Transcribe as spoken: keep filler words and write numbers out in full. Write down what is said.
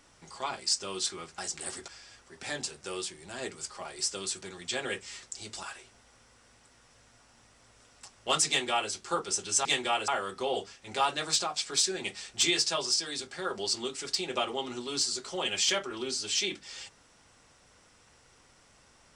Christ, those who have every repented, those who are united with Christ, those who have been regenerated, he plati. Once again, God has a purpose, a desire, again, God has a desire, a goal, and God never stops pursuing it. Jesus tells a series of parables in Luke fifteen about a woman who loses a coin, a shepherd who loses a sheep.